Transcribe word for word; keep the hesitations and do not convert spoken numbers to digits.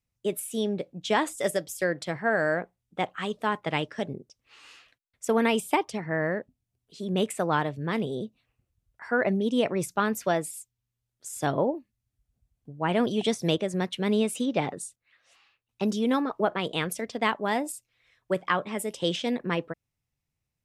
it seemed just as absurd to her that I thought that I couldn't. So when I said to her, he makes a lot of money, her immediate response was, so why don't you just make as much money as he does? And do you know what my answer to that was? Without hesitation, my brain